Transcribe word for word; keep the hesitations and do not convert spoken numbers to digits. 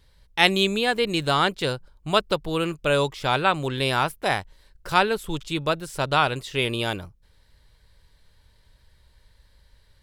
Anaemia दे निदान च म्हत्तवपूर्ण प्रयोगशाला मूल्लें आस्तै ख'ल्ल सूचीबद्ध सधारण श्रेणियाँ न।